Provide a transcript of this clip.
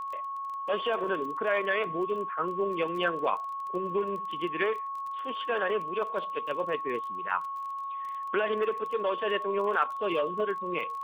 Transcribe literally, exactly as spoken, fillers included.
러시아군은 우크라이나의 모든 방공 역량과 공군 기지들을 수시간 안에 무력화시켰다고 발표했습니다. 블라디미르 푸틴 러시아 대통령은 앞서 연설을 통해